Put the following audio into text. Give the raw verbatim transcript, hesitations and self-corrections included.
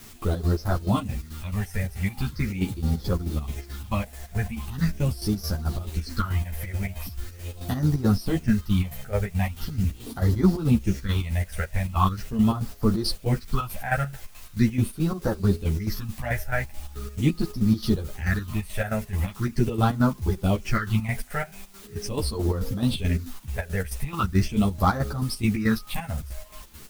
Drivers have wanted ever since YouTube T V initially launched, but with the N F L season about to start in a few weeks and the uncertainty of COVID nineteen, are you willing to pay an extra ten dollars per month for this Sports Plus add-on? Do you feel that with the recent price hike, YouTube T V should have added this channel directly to the lineup without charging extra? It's also worth mentioning that there's still additional Viacom C B S channels.